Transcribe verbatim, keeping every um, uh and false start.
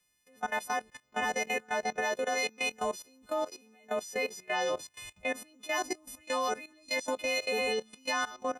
Para para de temperatura de menos cinco y menos seis grados. En fin, que hace un frío horrible y eso que el día, bueno,